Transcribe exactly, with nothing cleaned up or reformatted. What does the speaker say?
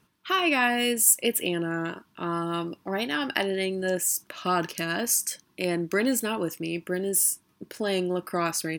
Hi guys, it's Anna. Um, right now I'm editing this podcast, and Bryn is not with me. Bryn is playing lacrosse right